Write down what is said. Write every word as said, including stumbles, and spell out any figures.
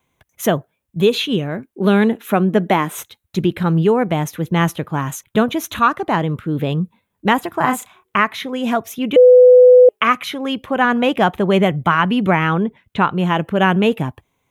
So this year, learn from the best to become your best with Masterclass. Don't just talk about improving. Masterclass actually helps you do actually put on makeup the way that Bobbi Brown taught me how to put on makeup.